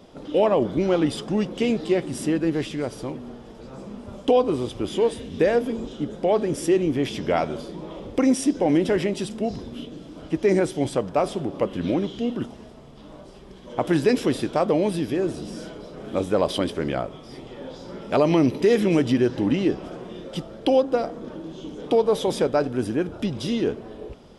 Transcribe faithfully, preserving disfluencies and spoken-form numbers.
Hora alguma ela exclui quem quer que seja da investigação. Todas as pessoas devem e podem ser investigadas, principalmente agentes públicos, que têm responsabilidade sobre o patrimônio público. A presidente foi citada onze vezes nas delações premiadas. Ela manteve uma diretoria que toda, toda a sociedade brasileira pedia